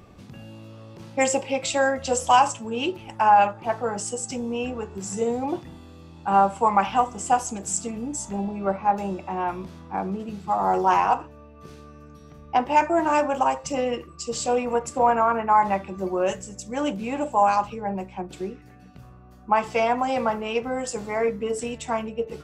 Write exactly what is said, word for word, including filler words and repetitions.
Here's a picture just last week of Pepper assisting me with the Zoom uh, for my health assessment students when we were having um, a meeting for our lab. And Pepper and I would like to, to show you what's going on in our neck of the woods. It's really beautiful out here in the country. My family and my neighbors are very busy trying to get the